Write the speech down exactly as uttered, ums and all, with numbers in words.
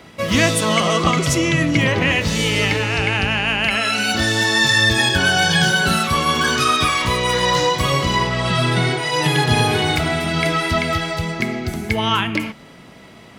越走心越甜。